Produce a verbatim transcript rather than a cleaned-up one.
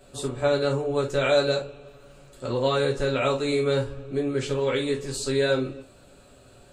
سبحانه وتعالى الغاية العظيمة من مشروعية الصيام